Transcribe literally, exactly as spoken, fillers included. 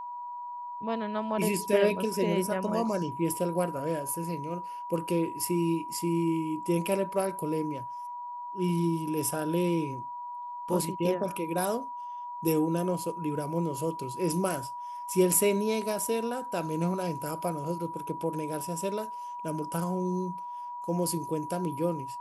Bueno, no, amor, Y si usted ve que el esperemos señor que está ya tomado, muere. manifieste al guarda, vea, este señor, porque si, si tienen que darle prueba de alcoholemia y le sale positiva en Positiva. cualquier grado, de una nos libramos nosotros. Es más, si él se niega a hacerla, también es una ventaja para nosotros, porque por negarse a hacerla, la multa son como cincuenta millones.